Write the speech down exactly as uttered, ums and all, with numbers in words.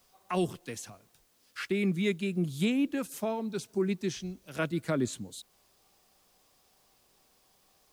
Auch deshalb stehen wir gegen jede Form des politischen Radikalismus.